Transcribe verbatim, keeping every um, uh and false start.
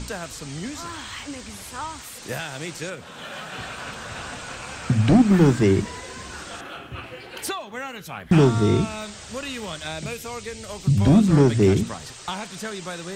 To have some music. Oh, I'm exhausted. Yeah, me too. W. So we're out of time. W. Uh, what do you want? Uh, both organ or composer or big cash prize? I have to tell you, by the way.